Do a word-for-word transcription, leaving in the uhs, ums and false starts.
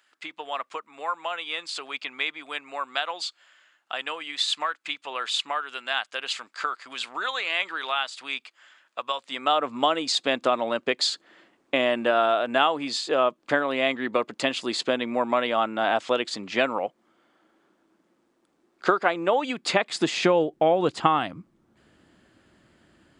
People want to put more money in so we can maybe win more medals. I know you smart people are smarter than that. That is from Kirk, who was really angry last week about the amount of money spent on Olympics. And uh, now he's uh, apparently angry about potentially spending more money on uh, athletics in general. Kirk, I know you text the show all the time.